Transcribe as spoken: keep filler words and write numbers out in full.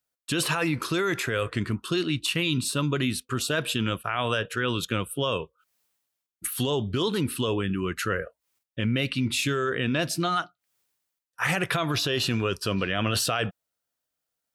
just how you clear a trail can completely change somebody's perception of how that trail is going to flow. Flow, building flow into a trail and making sure, and that's not, I had a conversation with somebody, I'm going to side,